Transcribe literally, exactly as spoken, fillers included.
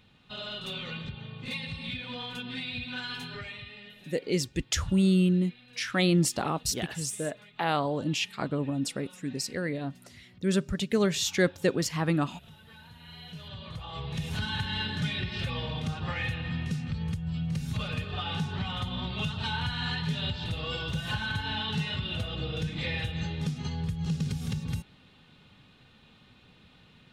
That is between train stops, yes. because the L in Chicago runs right through this area. There was a particular strip that was having a